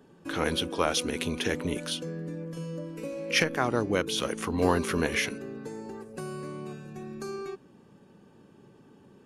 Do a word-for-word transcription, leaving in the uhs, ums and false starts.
kinds of glassmaking techniques. Check out our website for more information.